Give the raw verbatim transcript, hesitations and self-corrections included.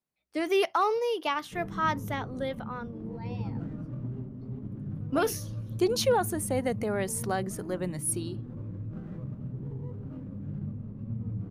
They're the only gastropods that live on land. Most. Didn't you also say that there were slugs that live in the sea?